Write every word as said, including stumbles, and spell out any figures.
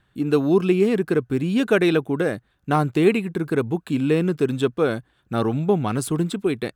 இந்த ஊர்லயே இருக்குற பெரிய கடையில கூட நான் தேடிக்கிட்டு இருக்குற புக் இல்லேன்னு தெரிஞ்சப்ப நான் ரொம்ப மனசொடிஞ்சு போயிட்டேன்.